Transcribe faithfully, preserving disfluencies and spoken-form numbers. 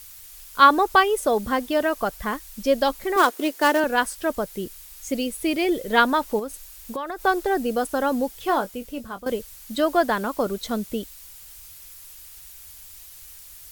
ଆମ ପାଇଁ ସୌଭାଗ୍ୟର କଥା ଯେ ଦକ୍ଷିଣ ଆଫ୍ରିକାର ରାଷ୍ଟ୍ରପତି ଶ୍ରୀ ସିରିଲ୍ ରାମାଫୋସ୍ ଗଣତନ୍ତ୍ର ଦିବସର ମୁଖ୍ୟ ଅତିଥି ଭାବରେ ଯୋଗଦାନ କରୁଛନ୍ତି ।